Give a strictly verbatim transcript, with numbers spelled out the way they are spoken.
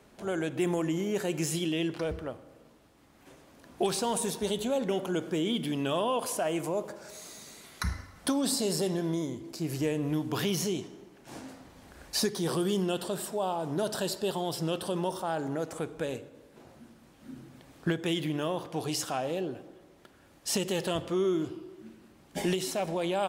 le démolir, exiler le peuple. Au sens spirituel, donc le pays du Nord, ça évoque tous ces ennemis qui viennent nous briser, ceux qui ruinent notre foi, notre espérance, notre morale, notre paix. Le pays du Nord, pour Israël, c'était un peu les Savoyards